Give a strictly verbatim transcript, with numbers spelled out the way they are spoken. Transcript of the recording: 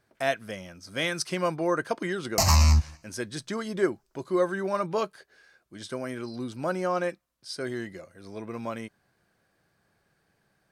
at Vans. Vans came on board a couple years ago and said, just do what you do. Book whoever you want to book. We just don't want you to lose money on it. So here you go. Here's a little bit of money.